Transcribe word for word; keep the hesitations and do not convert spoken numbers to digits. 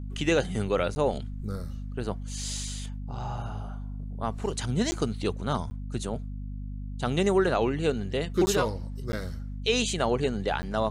기대가 되는 거라서 네. 그래서 아, 아 포르 작년에 건너뛰었구나. 그죠? 작년에 원래 나올 해였는데 포르자 네. 에잇이 나올 해였는데 안 나왔